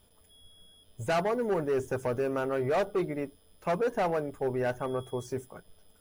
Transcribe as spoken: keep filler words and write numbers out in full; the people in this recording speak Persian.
زبان مورد استفاده من را یاد بگیرید تا بتوانید هویتم را توصیف کنید.